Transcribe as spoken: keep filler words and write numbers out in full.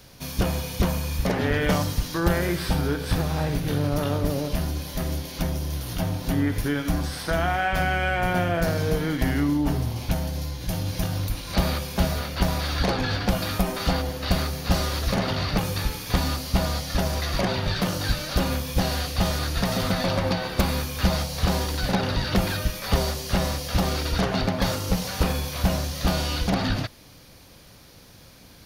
Embrace the tiger deep inside you.